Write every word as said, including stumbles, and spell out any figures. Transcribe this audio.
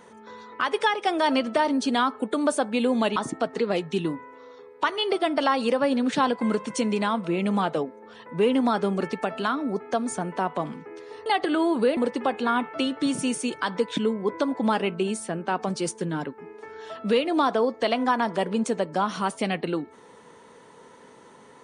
అధికారికంగా నిర్ధారించిన కుటుంబ సభ్యులు మరియు ఆసుపత్రి వైద్యులు. పన్నెండు గంటల ఇరవై నిమిషాలకు మృతి చెందిన వేణుమాధవ్. వేణుమాధవ్ మృతి పట్ల ఉత్తమ్ సంతాపం. నటులు వేణు మృతి పట్ల టీపీసీసీ అధ్యక్షులు ఉత్తమ్ కుమార్ రెడ్డి సంతాపం చేస్తున్నారు. వేణుమాధవ్ తెలంగాణ గర్వించదగ్గ హాస్య నటులు.